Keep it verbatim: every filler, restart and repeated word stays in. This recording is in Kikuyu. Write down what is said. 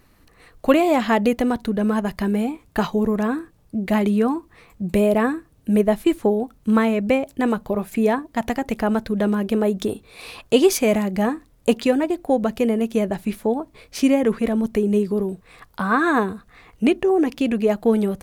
Kũrĩa yahandĩte matunda ma thakame, kahũrũra, ngario, mbera, mĩthabibũ, maembe na makorobia gatagatĩ ka matunda mangĩ maingĩ. Ĩgĩceranga, ĩkĩona gĩkũmba kĩnene kĩa thabibũ cireruhĩra mũtĩ-inĩ igũrũ. Ah, nĩ ndona kĩndũ gĩa kũnyota.